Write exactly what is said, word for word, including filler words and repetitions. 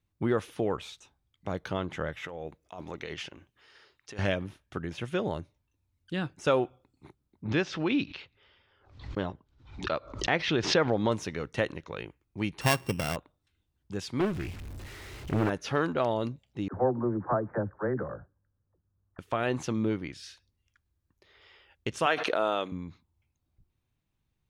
we are forced by contractual obligation to have producer Phil on. Yeah. So this week, well, uh, actually several months ago, technically, we talked about this movie. And when I turned on the Horror Movie Podcast radar to find some movies, it's like um,